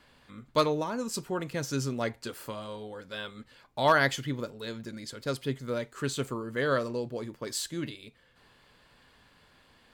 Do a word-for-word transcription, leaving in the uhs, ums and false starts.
But a lot of the supporting cast isn't like Defoe or them, are actually people that lived in these hotels, particularly like Christopher Rivera, the little boy who plays Scooty.